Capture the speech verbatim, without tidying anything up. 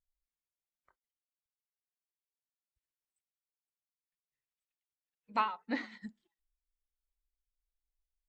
Va.